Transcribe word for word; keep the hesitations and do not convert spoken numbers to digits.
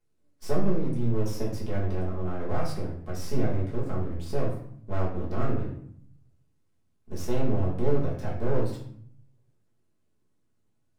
Some believe he was sent to gather data on ayahuasca by C I A co-founder himself, Wild Bill Donovan. The same Wild Bill that Tack burrows